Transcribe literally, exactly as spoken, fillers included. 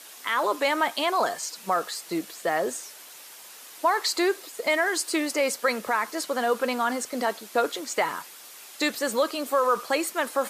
Alabama analyst, Mark Stoops says. Mark Stoops enters Tuesday's spring practice with an opening on his Kentucky coaching staff. Stoops is looking for a replacement for